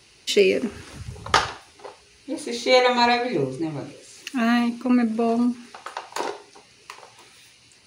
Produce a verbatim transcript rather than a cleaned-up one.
Cheiro. Esse cheiro é maravilhoso, né, Vanessa? Ai, como é bom.